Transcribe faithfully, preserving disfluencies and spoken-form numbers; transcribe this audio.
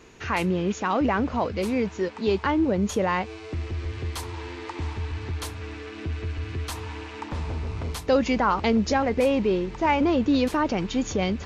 海绵小两口的日子也安稳起来。都知道 Angelababy 在内地发展之前